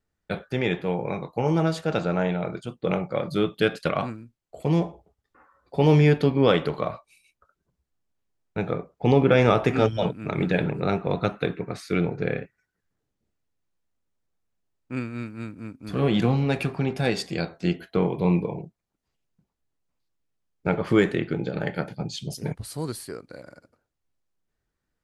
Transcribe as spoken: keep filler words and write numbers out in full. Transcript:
やってみると、なんかこの鳴らし方じゃないなで、ちょっとなんかずっとやってたら、あ、うん。この、このミュート具合とか、なんかこのぐらいの当てうん、うん、うん、感なのかなみたいなのがなんか分かったりとかするので、うん、うん、うん、うん、うん。うん、それをいろんな曲に対してやっていくと、どんどんなんか増えていくんじゃないかって感じしますね。やっぱそうですよね。